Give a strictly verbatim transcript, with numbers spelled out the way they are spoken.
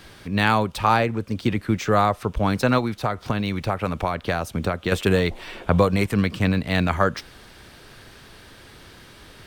now tied with Nikita Kucherov for points. I know we've talked plenty. We talked on the podcast. We talked yesterday about Nathan MacKinnon and the Hart